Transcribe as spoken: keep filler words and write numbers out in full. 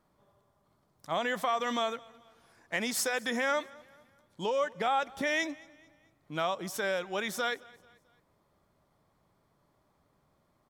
Honor your father and mother. And he said to him, Lord God, King. No, he said, what did he say?